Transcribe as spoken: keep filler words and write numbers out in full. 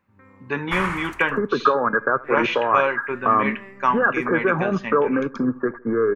The New Mutants keep it going if that's what rushed her to the um, Mid-County yeah, Medical Center. Yeah, because their home's built in eighteen sixty-eight.